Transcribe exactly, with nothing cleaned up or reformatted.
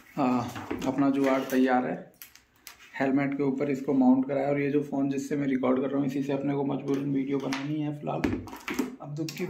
आ, अपना जुगाड़ तैयार है। हेलमेट के ऊपर इसको माउंट कराया और ये जो फ़ोन जिससे मैं रिकॉर्ड कर रहा हूँ इसी से अपने को मजबूरन वीडियो बनानी है फ़िलहाल। अब दुख की